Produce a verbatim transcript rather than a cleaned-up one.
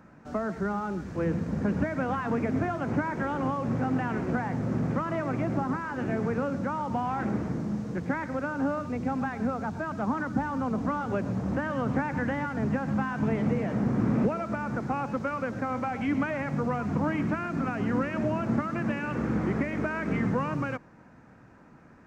First run with considerably light. We can feel the tractor unload and come down the track. Front end would get behind it, we'd lose drawbar. The tractor would unhook and then come back and hook. I felt the one hundred pounds on the front would settle the tractor down, and justifiably it did. What about the possibility of coming back? You may have to run three times tonight. You ran one, turned it down, you came back, you run, made a